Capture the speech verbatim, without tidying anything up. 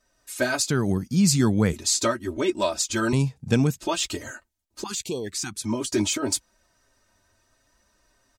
Faster or easier way to start your weight loss journey than with PlushCare. PlushCare accepts most insurance.